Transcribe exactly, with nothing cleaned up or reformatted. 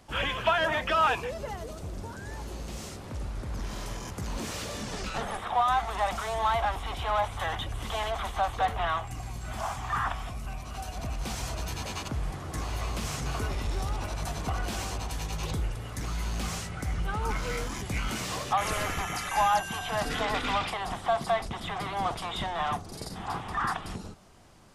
He's firing a gun! This is Squad. We got a green light on C T O S search. Scanning for suspect now. All units, this is Squad. C T O S has located the suspect. Distributing location now.